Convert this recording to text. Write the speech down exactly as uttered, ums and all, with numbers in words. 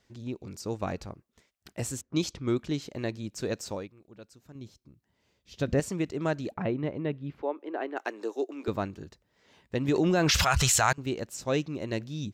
Energie und so weiter. Es ist nicht möglich, Energie zu erzeugen oder zu vernichten. Stattdessen wird immer die eine Energieform in eine andere umgewandelt. Wenn wir umgangssprachlich sagen, wir erzeugen Energie,